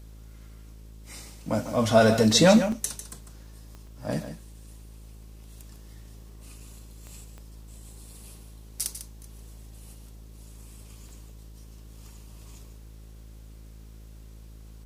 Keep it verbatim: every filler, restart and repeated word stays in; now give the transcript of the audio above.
Bueno, vamos a darle tensión. A ver.